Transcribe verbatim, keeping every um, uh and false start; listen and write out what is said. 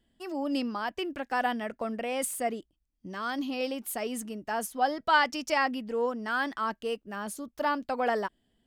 ನೀವು ನಿಮ್ ಮಾತಿನ್ ಪ್ರಕಾರ ನಡ್ಕೊಂಡ್ರೆ ಸರಿ. ನಾನ್ ಹೇಳಿದ್ ಸೈಜ್‌ಗಿಂತ ಸ್ವಲ್ಪ ಆಚೀಚೆ ಆಗಿದ್ರೂ ನಾನ್ ಆ ಕೇಕ್‌ನ ಸುತರಾಂ ತಗೊಳಲ್ಲ.